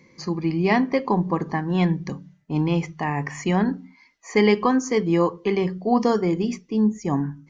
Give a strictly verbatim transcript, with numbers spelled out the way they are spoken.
su brillante comportamiento en esta acción se le concedió el Escudo de Distinción.